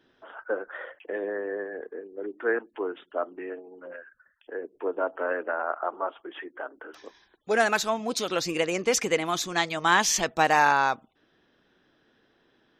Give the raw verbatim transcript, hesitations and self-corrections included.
eh, en el tren, pues también eh, eh, pueda atraer a, a más visitantes, ¿no? Bueno, además son muchos los ingredientes que tenemos un año más para